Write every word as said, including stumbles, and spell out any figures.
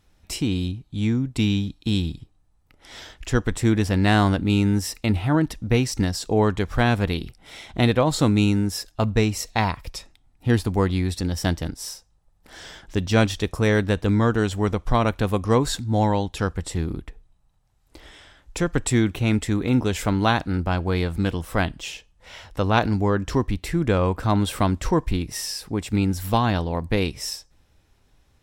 T U D E. Turpitude is a noun that means inherent baseness or depravity, and it also means a base act. Here's the word used in a sentence. The judge declared that the murders were the product of a gross moral turpitude. Turpitude came to English from Latin by way of Middle French. The Latin word turpitudo comes from turpis, which means vile or base.